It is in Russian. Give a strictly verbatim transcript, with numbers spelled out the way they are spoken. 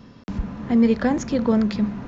американские гонки